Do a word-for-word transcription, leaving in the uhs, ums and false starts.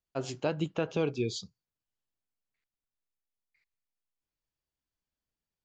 Azıcık daha diktatör diyorsun.